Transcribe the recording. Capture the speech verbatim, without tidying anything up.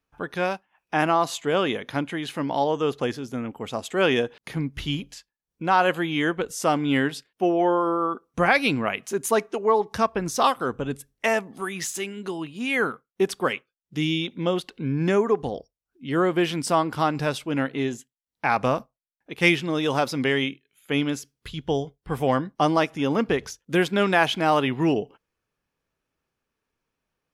Africa and Australia. Countries from all of those places, and of course Australia, compete, not every year, but some years, for bragging rights. It's like the World Cup in soccer, but it's every single year. It's great. The most notable Eurovision Song Contest winner is ABBA. Occasionally you'll have some very famous people perform. Unlike the Olympics, there's no nationality rule.